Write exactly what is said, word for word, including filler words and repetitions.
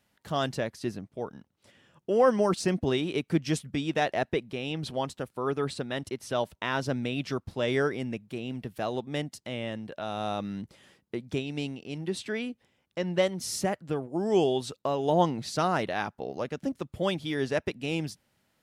context is important. Or more simply, it could just be that Epic Games wants to further cement itself as a major player in the game development and um, gaming industry, and then set the rules alongside Apple. Like, I think the point here is Epic Games